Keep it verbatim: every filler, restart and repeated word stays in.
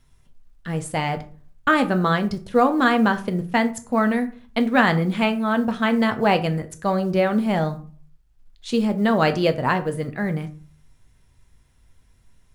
I said, "I've a mind to throw my muff in the fence corner and run and hang on behind that wagon that's going downhill." She had no idea that I was in earnest.